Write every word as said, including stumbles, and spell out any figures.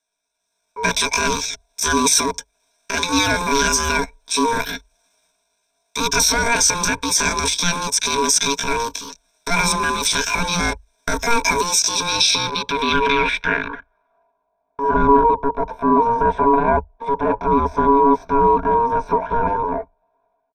Nečaká ich celý súd, premiérov Jazero či Vore. Týto slová som zapísal do Štiavnickej mestskej kroniky. Porozumiem však chodilo o koľko výstižnejšie mi tu vyhovoril Štajn. Urobil to tak fúz zašomrá, že táto jeseň nestojí ani za suchý ledno.